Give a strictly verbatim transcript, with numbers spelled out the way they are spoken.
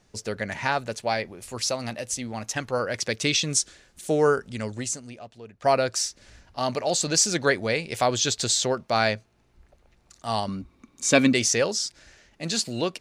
they're going to have. That's why if we're selling on Etsy, we want to temper our expectations for, you know, recently uploaded products. Um, but also this is a great way if I was just to sort by um, seven day sales and just look